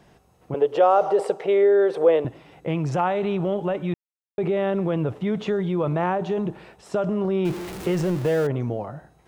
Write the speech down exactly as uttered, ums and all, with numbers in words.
When the job disappears, when anxiety won't let you again, when the future you imagined suddenly isn't there anymore.